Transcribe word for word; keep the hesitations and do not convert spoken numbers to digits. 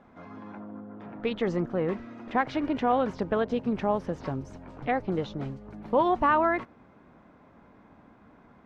Features include traction control and stability control systems, air conditioning, full power